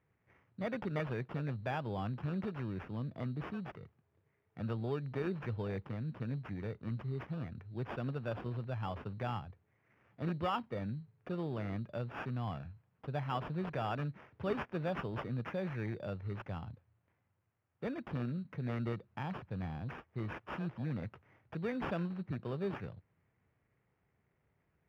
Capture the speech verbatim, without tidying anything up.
Nebuchadnezzar, king of Babylon, came to Jerusalem and besieged it. And the Lord gave Jehoiakim, king of Judah, into his hand, with some of the vessels of the house of God. And he brought them to the land of Shinar, to the house of his God, and placed the vessels in the treasury of his God. Then the king commanded Ashpenaz, his chief eunuch, to bring some of the people of Israel.